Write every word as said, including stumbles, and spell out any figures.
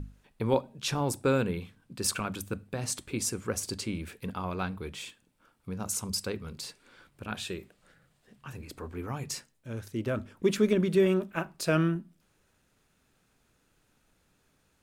In what Charles Burney described as the best piece of recitative in our language. I mean, that's some statement, but actually, I think he's probably right. Earthly Done, which we're going to be doing at um,